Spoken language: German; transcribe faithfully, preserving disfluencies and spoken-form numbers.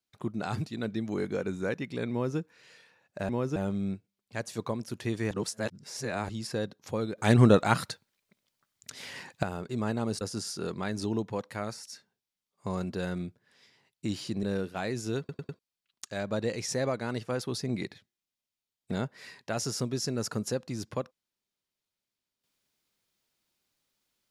Guten Abend, je nachdem, wo ihr gerade seid, ihr kleinen Mäuse. Äh, Mäuse. Ähm, herzlich willkommen zu T V Style, He Said, Folge hundertacht. Äh, mein Name ist, das ist äh, mein Solo-Podcast und ähm, ich eine Reise, äh, bei der ich selber gar nicht weiß, wo es hingeht. Ja? Das ist so ein bisschen das Konzept dieses Podcasts.